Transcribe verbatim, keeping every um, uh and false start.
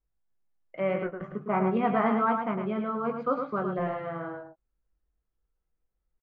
آه بس بتعمليها بقى اللي هو عايز تعمليها اللي هو وايت صوص ولا